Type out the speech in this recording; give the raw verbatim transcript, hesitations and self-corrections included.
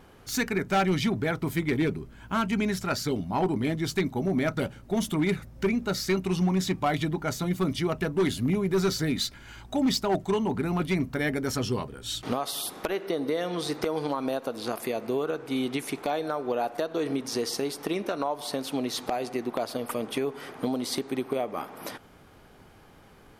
Secretário Gilberto Figueiredo. A administração Mauro Mendes tem como meta construir trinta centros municipais de educação infantil até dois mil e dezesseis. Como está o cronograma de entrega dessas obras? Nós pretendemos e temos uma meta desafiadora de edificar e inaugurar até dois mil e dezesseis trinta novos centros municipais de educação infantil no município de Cuiabá.